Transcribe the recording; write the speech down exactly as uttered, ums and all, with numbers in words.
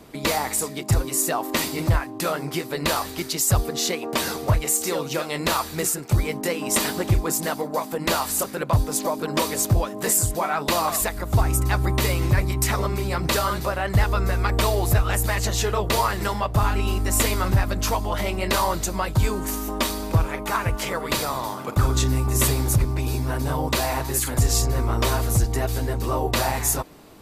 react, so you tell yourself you're not done giving up. Get yourself in shape while you're still young enough. Missing three a days like it was never rough enough. Something about this rough and rugged sport, this is what I love. Sacrificed everything, now you're telling me I'm done. But I never met my goals, that last match I should've won. No, my body ain't the same, I'm having trouble hanging on to my youth, but I gotta carry on. But coaching ain't the same as competing, I know that. This transition in my life is a definite blowback, so